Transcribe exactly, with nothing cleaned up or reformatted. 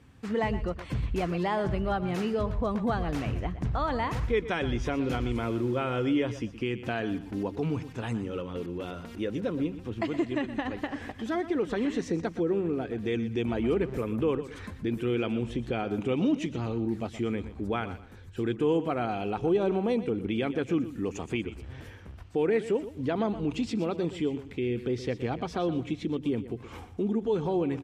Blanco. Y a mi lado tengo a mi amigo Juan Juan Almeida. Hola. ¿Qué tal, Lisandra? Mi madrugada Díaz. ¿Y qué tal, Cuba? ¿Cómo extraño la madrugada? Y a ti también, por supuesto. Tú sabes que los años sesenta fueron de, de mayor esplendor dentro de la música, dentro de muchas agrupaciones cubanas, sobre todo para la joya del momento, el brillante azul, Los Zafiros. Por eso llama muchísimo la atención que, pese a que ha pasado muchísimo tiempo, un grupo de jóvenes